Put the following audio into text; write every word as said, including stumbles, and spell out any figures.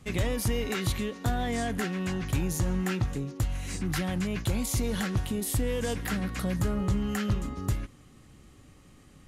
कैसे इश्क आया दिल की ज़मीं पे, जाने कैसे हल्के से रखा कदम।